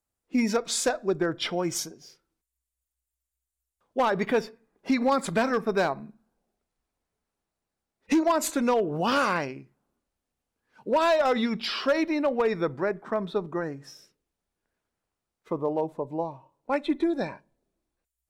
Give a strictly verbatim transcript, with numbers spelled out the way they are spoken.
He's upset with their choices. Why? Because He wants better for them. He wants to know why. Why are you trading away the breadcrumbs of grace for the loaf of law? Why'd you do that?